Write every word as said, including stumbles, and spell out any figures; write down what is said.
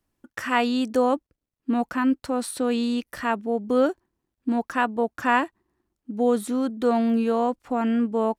खायिदब मखानथसयिखाबबो मखाबखा बजुदंयफनबक।